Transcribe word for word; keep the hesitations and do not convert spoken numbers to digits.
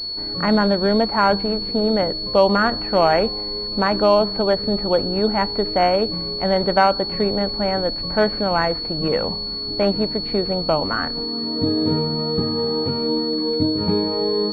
I'm on the rheumatology team at Beaumont Troy. My goal is to listen to what you have to say and then develop a treatment plan that's personalized to you. Thank you for choosing Beaumont.